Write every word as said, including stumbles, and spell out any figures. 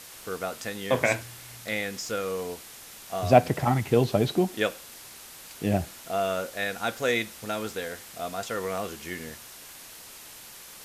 for about ten years. Okay. And so... Um, Is that Taconic Hills High School? Yep. Yeah. Uh, and I played when I was there. Um, I started when I was a junior.